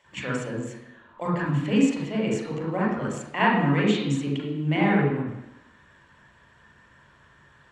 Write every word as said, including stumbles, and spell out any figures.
choices, or come face to face with a reckless, admiration seeking married one.